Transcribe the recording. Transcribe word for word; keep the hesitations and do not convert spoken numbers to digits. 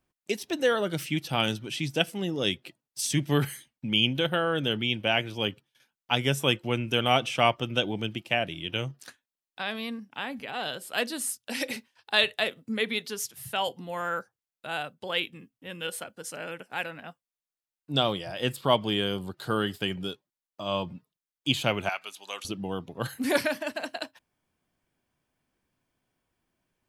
it's been there like a few times, but she's definitely like super mean to her, and they're mean back. Is like, I guess like when they're not shopping, that woman be catty, you know? I mean, I guess I just, I, I maybe it just felt more uh, blatant in this episode. I don't know. No, yeah, it's probably a recurring thing that um, each time it happens, we'll notice it more and more.